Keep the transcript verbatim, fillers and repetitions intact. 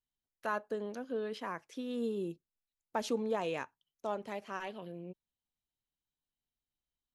ตาตึงก็คือฉากที่ประชุมใหญ่อะตอนท้ายๆของ